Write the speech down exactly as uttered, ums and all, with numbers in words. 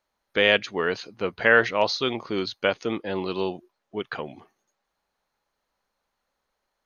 Badgeworth, the parish also includes Betham and Little Witcombe.